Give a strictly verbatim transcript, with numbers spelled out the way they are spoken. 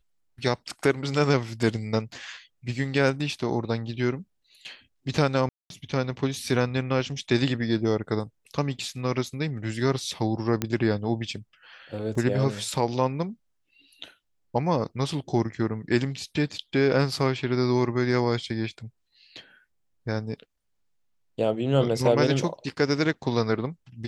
Yaptıklarımızın en hafiflerinden. Bir gün geldi işte oradan gidiyorum. Bir tane ambulans, bir tane polis sirenlerini açmış deli gibi geliyor arkadan. Tam ikisinin arasındayım. Rüzgar savurabilir yani o biçim. Evet Böyle bir hafif yani. sallandım ama nasıl korkuyorum. Elim titreye titreye en sağ şeride doğru böyle yavaşça geçtim. Yani Ya bilmiyorum, mesela normalde benim çok dikkat ederek kullanırdım.